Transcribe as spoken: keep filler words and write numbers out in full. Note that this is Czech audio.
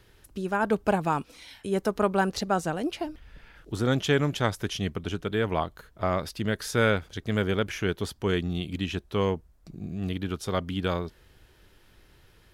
Bývá doprava. Je to problém třeba Zelenče? U Zelenče jenom částečně, protože tady je vlak a s tím, jak se, řekněme, vylepšuje to spojení, i když je to někdy docela bída.